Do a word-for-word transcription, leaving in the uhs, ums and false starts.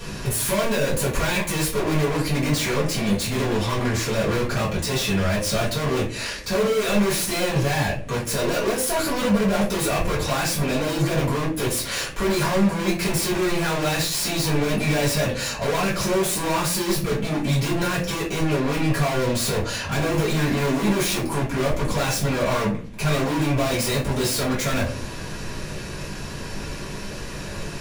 It's fun to, to practice, but when you're working against your own teammates, you get a little hungry for that real competition, right? So I totally, totally understand that. But uh, let, let's talk a little bit about those upperclassmen. I know you've got a group that's pretty hungry, considering how last season went. You guys had a lot of close losses, but you, you did not get in the win column. So I know that your, your leadership group, your upperclassmen, are, are kind of leading by example this summer, trying to